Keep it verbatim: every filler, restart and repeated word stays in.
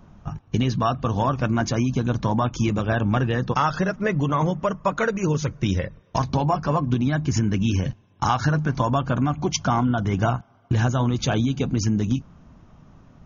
इन्हें इस बात पर गौर करना चाहिए कि अगर तौबा किए बगैर मर गए तो आखिरत में गुनाहों पर पकड़ भी हो सकती है, और तौबा का वक्त दुनिया की जिंदगी है, आखिरत में तौबा करना कुछ काम ना देगा। लिहाजा उन्हें चाहिए कि अपनी जिंदगी